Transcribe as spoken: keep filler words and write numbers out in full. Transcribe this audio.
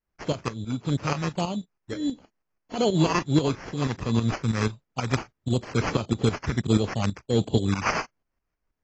stuff that you can comment on. Yep. I don't like really form opinions for me. I just look for stuff because typically you'll find pro police